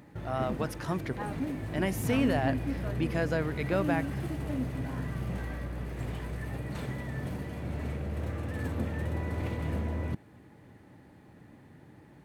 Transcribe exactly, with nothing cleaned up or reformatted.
uh, what's comfortable. And I say that because I, I go back.